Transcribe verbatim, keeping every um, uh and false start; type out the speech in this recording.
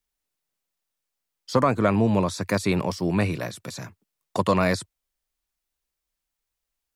Sodankylän mummolassa käsiin osuu mehiläispesä. Kotona es...